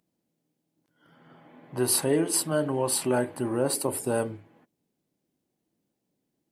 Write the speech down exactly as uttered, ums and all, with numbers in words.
The salesman was like the rest of them.